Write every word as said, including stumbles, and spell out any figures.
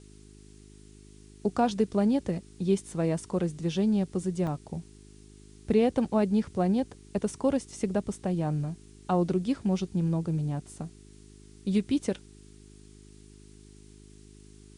У каждой планеты есть своя скорость движения по зодиаку. При этом у одних планет эта скорость всегда постоянна, а у других может немного меняться. Юпитер